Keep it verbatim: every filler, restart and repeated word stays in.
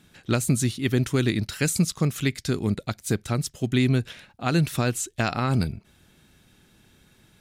lassen sich eventuelle Interessenskonflikte und Akzeptanzprobleme allenfalls erahnen.